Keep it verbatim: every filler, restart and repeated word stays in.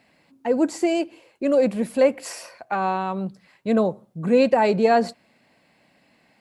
I would say, you know, it reflects, um, you know, great ideas.